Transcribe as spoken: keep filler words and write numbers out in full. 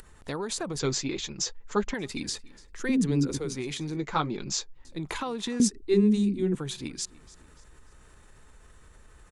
There were sub-associations, fraternities, tradesmen's associations in the communes, and colleges in the universities.